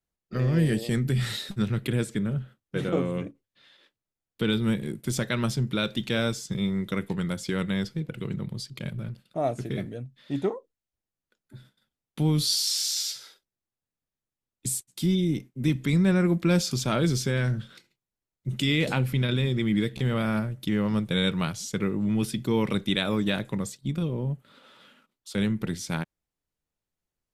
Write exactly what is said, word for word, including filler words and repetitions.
Ay, hay Eh, gente, no lo creas que no, no pero, sé. pero es me- te sacan más en pláticas, en recomendaciones, oye, te recomiendo música, tal. Ah, sí, Porque, también. ¿Y tú? pues, es que depende a largo plazo, ¿sabes? O sea, que al final de, de mi vida, ¿qué me va, qué me va a mantener más? ¿Ser un músico retirado ya conocido o ser empresario?